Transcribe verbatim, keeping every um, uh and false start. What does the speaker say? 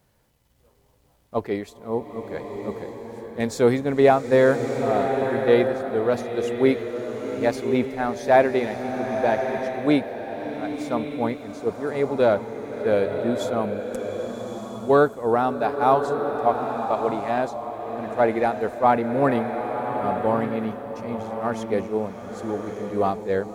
Okay, you're, oh, okay, okay. And so he's going to be out there uh, every day this, the rest of this week. He has to leave town Saturday, and I think he'll be back next week uh, at some point. And so if you're able to, to do some work around the house and talk to him about what he has, I'm going to try to get out there Friday morning, uh, barring any changes in our schedule, and see what we can do out there.